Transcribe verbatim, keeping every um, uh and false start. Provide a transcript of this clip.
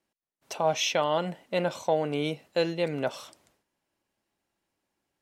Tá Seán ina chónaí i Limnach.